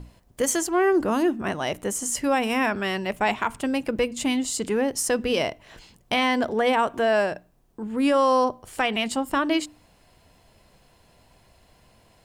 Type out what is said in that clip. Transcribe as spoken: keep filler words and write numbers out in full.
this is where I'm going with my life. This is who I am. And if I have to make a big change to do it, so be it. And lay out the real financial foundation.